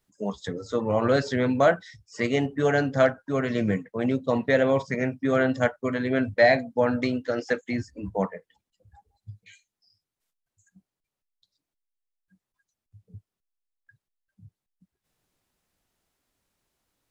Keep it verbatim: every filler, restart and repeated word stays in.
fourth structure. So always remember second pure and third pure element. When you compare about second pure and third pure element, back bonding concept is important.